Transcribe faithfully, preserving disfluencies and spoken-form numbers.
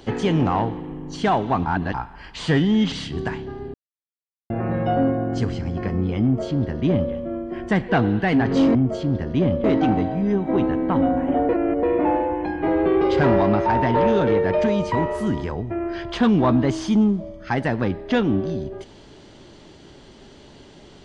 煎熬，眺望俺的神时代，就像一个年轻的恋人，在等待那年轻的恋人确定的约会的到来。趁我们还在热烈地追求自由，趁我们的心还在为正义